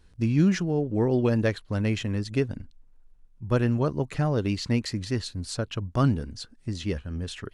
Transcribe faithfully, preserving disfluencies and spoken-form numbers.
The usual whirlwind explanation is given, but in what locality snakes exist in such abundance is yet a mystery.